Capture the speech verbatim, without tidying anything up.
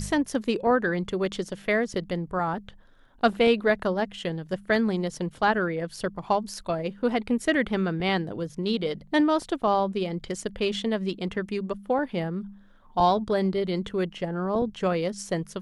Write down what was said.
sense of the order into which his affairs had been brought, a vague recollection of the friendliness and flattery of Serpuhovskoy, who had considered him a man that was needed, and most of all the anticipation of the interview before him, all blended into a general joyous sense of